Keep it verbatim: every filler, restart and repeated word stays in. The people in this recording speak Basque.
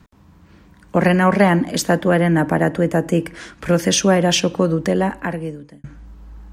Horren aurrean, estatuaren aparatuetatik prozesua erasoko dutela argi dute.